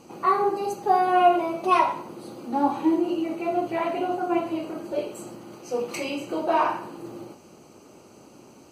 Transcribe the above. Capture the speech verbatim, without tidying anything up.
I'll just put it on the couch. No, honey, you're going to drag it over my paper plates. So please go back.